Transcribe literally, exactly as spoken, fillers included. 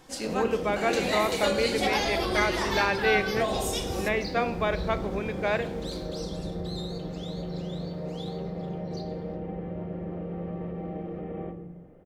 हुल बगल सौ तमिल में एकटा शिलालेख उन्नैसम वर्षक हुनकर